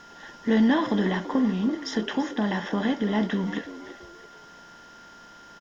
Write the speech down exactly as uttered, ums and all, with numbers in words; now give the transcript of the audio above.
Le nord de la commune se trouve dans la forêt de la Double.